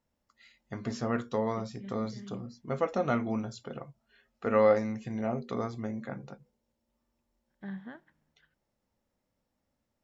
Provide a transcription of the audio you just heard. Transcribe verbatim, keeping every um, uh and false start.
Empecé a ver todas y todas y todas. Me faltan algunas, pero, pero en general todas me encantan. Ajá.